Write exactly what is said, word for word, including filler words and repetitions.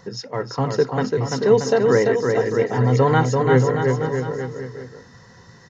are consequently still separated by the Amazonas River.